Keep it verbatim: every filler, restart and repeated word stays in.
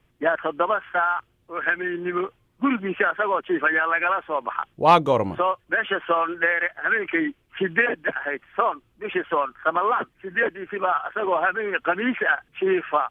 yaa toddoba saac oo habeenimo gurigiisa asagoo jiifaya lagala soo baxa waa goorma soo meesha soon dheere habeenkii sideed ahayd soon bishii soon samalaan sideedii baa asagoo habeen qamiis ah jiifa